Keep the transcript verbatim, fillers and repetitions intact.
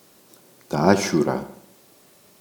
Τα άχυρα